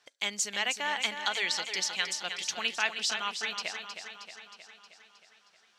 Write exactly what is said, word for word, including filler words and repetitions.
Enzymedica and others at discounts of up to twenty-five percent off retail.